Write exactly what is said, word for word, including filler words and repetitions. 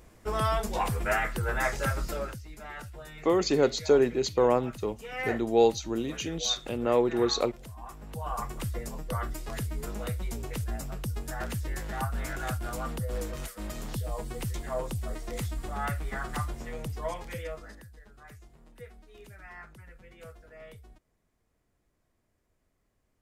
Hello, welcome back to the next episode of Seabass Playing. First he had studied Esperanto, then the world's religions, and now it was al-